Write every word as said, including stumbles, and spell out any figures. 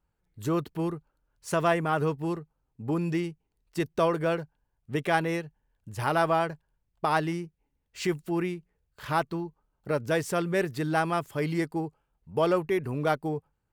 जोधपुर, सवाई माधोपुर, बुन्दी, चित्तौडगढ, बिकानेर, झालावाड, पाली, शिवपुरी, खातु र जैसलमेर जिल्लामा फैलिएको बलौटे ढुङ्गाको